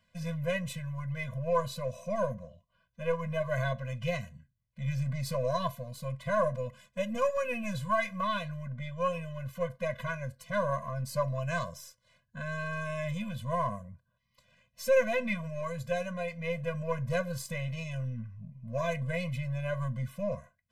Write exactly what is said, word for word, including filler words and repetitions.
his invention would make war so horrible that it would never happen again, because it'd be so awful, so terrible, that no one in his right mind would be willing to inflict that kind of terror on someone else. Uh, he was wrong. Instead of ending wars, dynamite made them more devastating and wide-ranging than ever before.